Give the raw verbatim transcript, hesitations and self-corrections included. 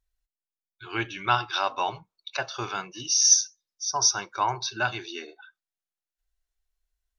Rue du Margraban, quatre-vingt-dix, cent cinquante La Rivière